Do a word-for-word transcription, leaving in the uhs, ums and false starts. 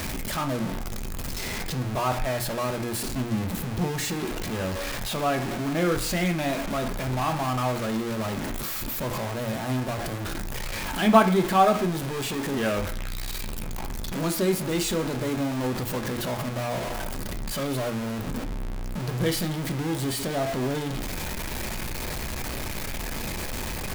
kind of can bypass a lot of this mm, bullshit. Yeah. So like when they were saying that, like in my mind, I was like, yeah, like fuck all that. I ain't about to, I ain't about to get caught up in this bullshit. Cause yeah. Once they they showed that they don't know what the fuck they're talking about, so it was like, well, the best thing you can do is just stay out the way.